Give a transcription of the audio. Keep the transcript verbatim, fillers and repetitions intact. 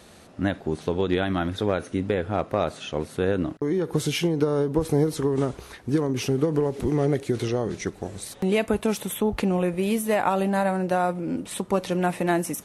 neku oslobodio, ja imam i hrvatski i be ha pasoš, ali svejedno. Iako se čini da je Bosna i Hercegovina djelomično i dobila, ima neki otežavajući okolnosti. Lijepo je to što su ukinuli vize, ali naravno da su potrebna financijska